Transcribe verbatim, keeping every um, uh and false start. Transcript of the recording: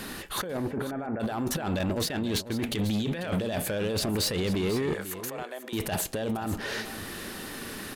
Skönt att kunna vända den trenden, och sen just hur mycket vi behövde det, för som du säger, vi är ju fortfarande en bit efter, men